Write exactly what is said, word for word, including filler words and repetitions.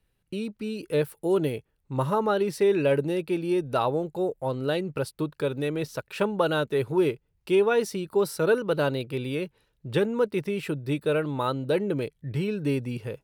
EPFO ने महामारी से लड़ने के लिए दावों को ऑनलाइन प्रस्तुत करने में सक्षम बनाते हुए केवाईसी को सरल बनाने के लिए जन्म तिथि शुद्धीकरण मानदंड में ढील दे दी है।